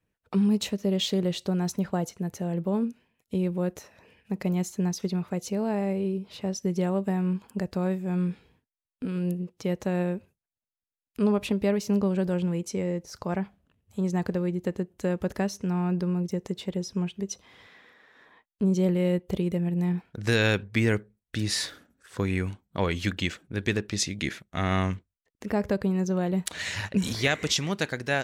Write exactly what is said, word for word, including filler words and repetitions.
Мы чё-то решили, что у нас не хватит на целый альбом. И вот, наконец-то, нас, видимо, хватило. И сейчас доделываем, готовим. Где-то... Ну, в общем, первый сингл уже должен выйти скоро. Я не знаю, когда выйдет этот э, подкаст, но думаю, где-то через, может быть, недели три, наверное. The bitter piece for you. Oh, you give. The bitter piece you give. Um... Как только не называли. Я почему-то, когда